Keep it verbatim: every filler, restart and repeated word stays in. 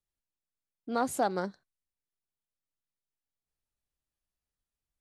NASA mı?